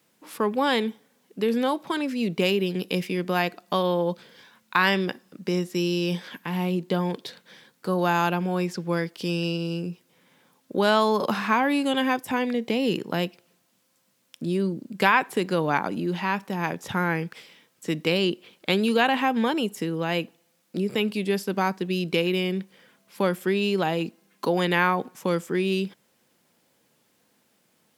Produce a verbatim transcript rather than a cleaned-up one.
For one, there's no point of you dating if you're like, oh, I'm busy, I don't go out, I'm always working. Well, how are you going to have time to date? Like, you got to go out. You have to have time to date, and you got to have money to. Like, you think you're just about to be dating for free, like going out for free?